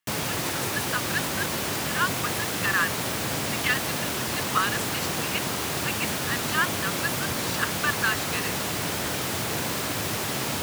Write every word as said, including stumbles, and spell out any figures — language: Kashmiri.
سفرس منٛز رنگ پسند کران تکیاز بہٕ ہیٚکہٕ نہٕ پانس نش بہتھ أکس انجان نفرٕ سٕنٛز شاہ برداشت کٔرتھ۔